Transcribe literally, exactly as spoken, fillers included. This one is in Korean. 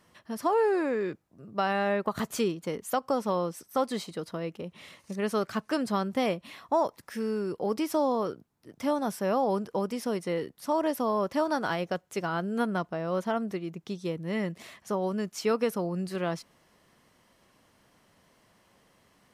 서울 말과 같이 이제 섞어서 써주시죠, 저에게. 그래서 가끔 저한테, 어, 그, 어디서 태어났어요? 어, 어디서 이제 서울에서 태어난 아이 같지가 않았나 봐요, 사람들이 느끼기에는. 그래서 어느 지역에서 온 줄 아시